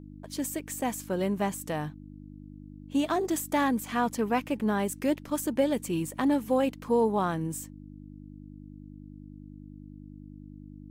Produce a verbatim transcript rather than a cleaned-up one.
such a successful investor. He understands how to recognize good possibilities and avoid poor ones.